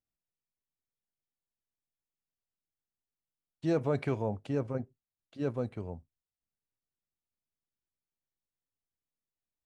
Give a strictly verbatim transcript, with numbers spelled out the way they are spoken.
Qui a vaincu Rome? Qui a vaincu, qui a vaincu Rome?